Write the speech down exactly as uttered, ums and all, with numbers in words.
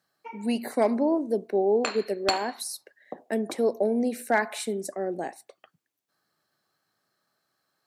Recrumble the bowl with a rasp until only fractions are left.